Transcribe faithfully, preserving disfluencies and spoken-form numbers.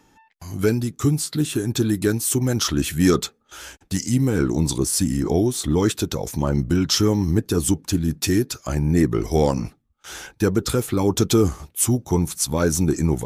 Wenn die künstliche Intelligenz zu menschlich wird. Die E-Mail unseres C E Os leuchtete auf meinem Bildschirm mit der Subtilität ein Nebelhorn. Der Betreff lautete zukunftsweisende Innovation.